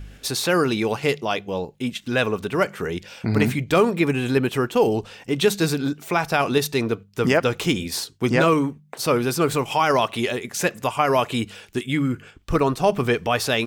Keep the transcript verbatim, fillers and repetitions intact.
necessarily you'll hit like, well, each level of the directory. Mm-hmm. But if you don't give it a delimiter at all, it just does it flat out listing the, the, yep. the keys with yep. no, so there's no sort of hierarchy except the hierarchy that you put on top of it by saying